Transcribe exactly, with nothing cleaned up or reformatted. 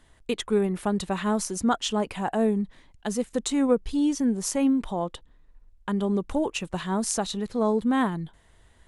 It grew in front of a house as much like her own as if the two were peas in the same pod, and on the porch of the house sat a little old man.